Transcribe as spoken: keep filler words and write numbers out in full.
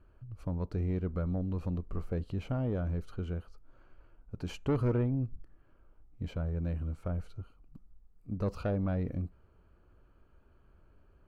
van wat de Heere bij monden van de profeet Jesaja heeft gezegd. Het is te gering, Jesaja negenenvijftig, dat gij mij een